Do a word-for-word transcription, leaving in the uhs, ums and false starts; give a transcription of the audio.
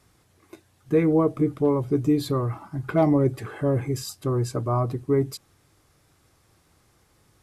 They were people of the desert, and clamored to hear his stories about the great